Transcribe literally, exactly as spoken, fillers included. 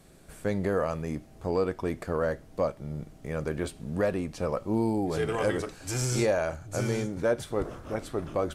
finger on the politically correct button. You know, they're just ready to like, ooh, and, and like, yeah. I mean, that's what that's what bugs